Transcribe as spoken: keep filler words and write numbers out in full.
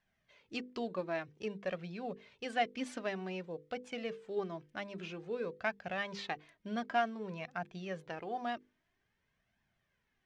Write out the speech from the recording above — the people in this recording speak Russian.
Итоговое интервью, и записываем мы его по телефону, а не вживую, как раньше, накануне отъезда Ромы